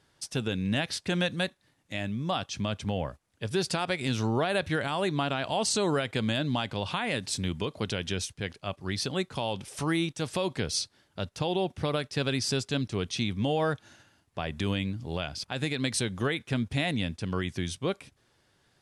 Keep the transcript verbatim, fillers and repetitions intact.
to the next commitment, and much, much more. If this topic is right up your alley, might I also recommend Michael Hyatt's new book, which I just picked up recently, called Free to Focus, a total productivity system to achieve more by doing less. I think it makes a great companion to Marie Thu's book.